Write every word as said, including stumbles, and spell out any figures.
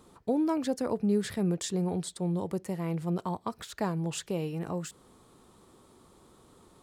ondanks dat er opnieuw schermutselingen ontstonden op het terrein van de Al-Aqsa-moskee in Oost.